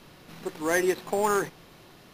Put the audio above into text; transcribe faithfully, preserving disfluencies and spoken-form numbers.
Put the radius corner